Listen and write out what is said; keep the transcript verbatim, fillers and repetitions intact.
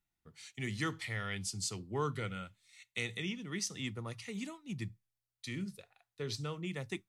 or, you know, your parents. And so we're going to, and, and even recently you've been like, hey, you don't need to do that. There's no need. I think